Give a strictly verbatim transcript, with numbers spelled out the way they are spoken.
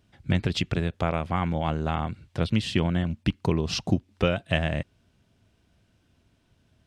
Mentre ci preparavamo alla trasmissione, un piccolo scoop, eh,